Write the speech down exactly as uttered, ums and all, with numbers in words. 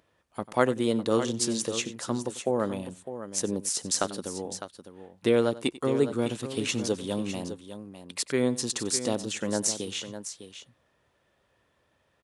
are part of the indulgences that should come before a man submits himself to the rule. They are like the early gratifications of young men, experiences to establish renunciation.